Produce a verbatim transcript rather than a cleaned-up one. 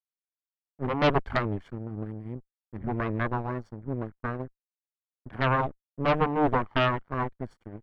will never tell you she'll know my name, and who my mother was, and who my father, and how I never knew that hard, hard history.